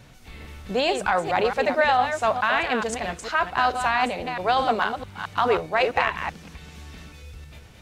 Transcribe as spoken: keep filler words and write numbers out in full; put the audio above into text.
These are ready for the grill, so I am just going to pop outside and grill them up. I'll be right back.